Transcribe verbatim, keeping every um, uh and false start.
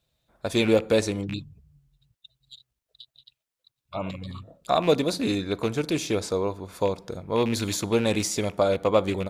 Alla fine lui appese mi... Mamma mia. Ah, ma ti posso dire, il concerto di Shiva è stato proprio forte. Ma poi mi sono visto pure Nerissima e pa- e papà vi